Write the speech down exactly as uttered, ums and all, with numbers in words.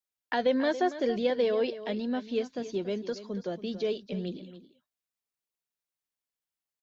Además hasta el día de hoy anima fiestas y eventos junto a D J Emilio.